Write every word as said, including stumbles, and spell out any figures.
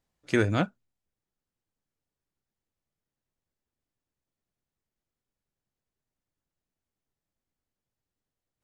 Killer, não é?